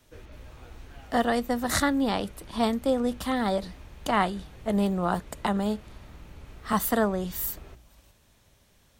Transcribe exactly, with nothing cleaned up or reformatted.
Yr oedd y fychaniaid hen deulu Caer, Gai, yn enwog am ei hathrylith.